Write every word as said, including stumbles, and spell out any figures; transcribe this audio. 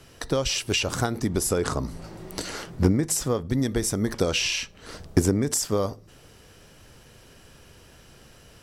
Mikdash v'shachanti b'seicham. The mitzvah of Binyan Beis HaMikdash is a mitzvah